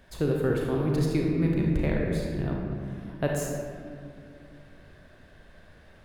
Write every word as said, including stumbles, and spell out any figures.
for the first one. We just do maybe in pairs, you know. That's